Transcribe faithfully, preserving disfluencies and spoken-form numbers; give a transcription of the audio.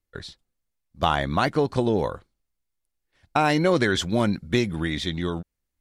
by Michael Kalor. I know there's one big reason you're